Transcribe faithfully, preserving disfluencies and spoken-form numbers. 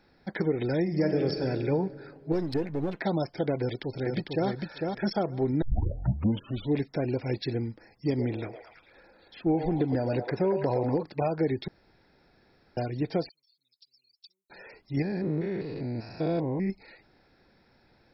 ክብር ላይ ያደረሰ ያለው ወንጀል በመልካም አስተዳደር እጦት ላይ ብቻ ተሳቦና ሙስሊሙ ሊታለፍ አይችልም የሚል ነው። ጽሑፉ እንደሚያመለክተው በአሁኑ ወቅት በሀገሪቱ ዳር የተስ